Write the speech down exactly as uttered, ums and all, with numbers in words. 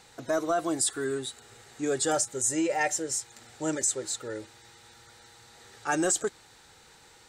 bed leveling screws, you adjust the Z-axis limit switch screw. On this